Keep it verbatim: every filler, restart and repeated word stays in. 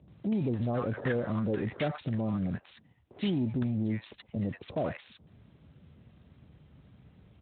E does not occur on the exact monument, T being used in its place.